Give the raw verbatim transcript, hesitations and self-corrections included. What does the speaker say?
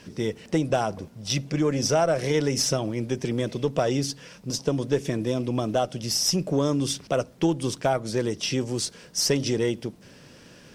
O P T tem dado de priorizar a reeleição em detrimento do país. Nós estamos defendendo um mandato de cinco anos para todos os cargos eletivos sem direito.